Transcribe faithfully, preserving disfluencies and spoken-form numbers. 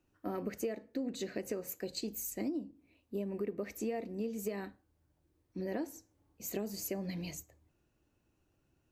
Бахтияр тут же хотел вскочить с сани. Я ему говорю: Бахтияр, нельзя. Он раз и сразу сел на место.